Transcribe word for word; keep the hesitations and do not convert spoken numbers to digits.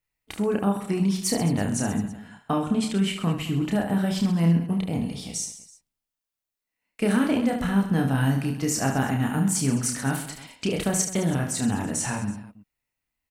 wohl auch wenig zu ändern sein, auch nicht durch Computererrechnungen und Ähnliches. Gerade in der Partnerwahl gibt es aber eine Anziehungskraft, die etwas Irrationales haben.